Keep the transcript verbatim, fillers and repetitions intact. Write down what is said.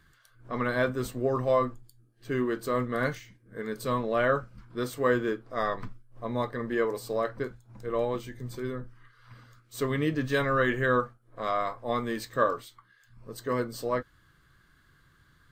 I'm going to add this Warthog to its own mesh and its own layer. This way that um, I'm not going to be able to select it at all, as you can see there. So we need to generate here uh, on these curves. Let's go ahead and select.